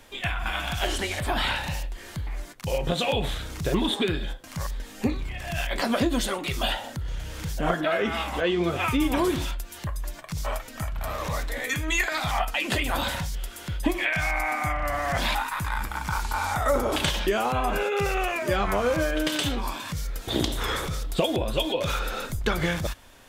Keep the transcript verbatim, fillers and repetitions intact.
Ja, das ist nicht einfach. Oh, pass auf, dein Muskel. Ja, kannst mal Hilfestellung geben. Ja, gleich, gleich, Junge. Zieh durch. Der in mir. Einkriegen. Ja, jawohl. Sauber, sauber. Danke.